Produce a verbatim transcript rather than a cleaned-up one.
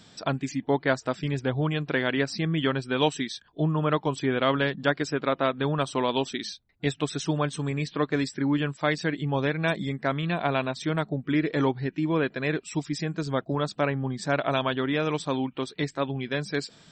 anticipó que hasta fines de junio entregaría cien millones de dosis, un número considerable ya que se trata de una sola dosis. Esto se suma al suministro que distribuyen Pfizer y Moderna y encamina a la nación a cumplir el objetivo de tener suficientes vacunas para inmunizar a la mayoría de los adultos estadounidenses